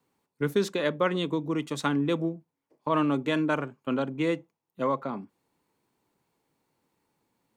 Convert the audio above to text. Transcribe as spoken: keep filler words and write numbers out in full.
Rufisque e Bargny ko guri cosaan Lebu hono no Gendar to Ndar Géej e Wakam.